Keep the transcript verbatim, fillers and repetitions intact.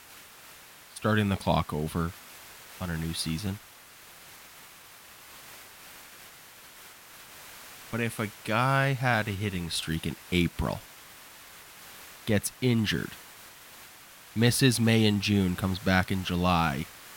starting the clock over on a new season. But if a guy had a hitting streak in April, gets injured, misses May and June, comes back in July,